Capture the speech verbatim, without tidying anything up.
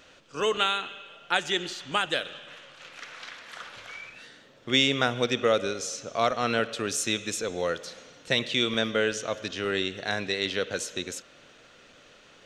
Rona Azim's mother. We Mahmoudi brothers are honored to receive this award. Thank you, members of the jury and the Asia Pacific